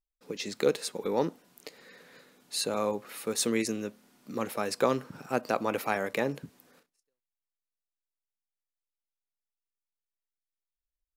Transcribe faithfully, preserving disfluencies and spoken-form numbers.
which is good, it's what we want. So for some reason the modifier is gone, add that modifier again.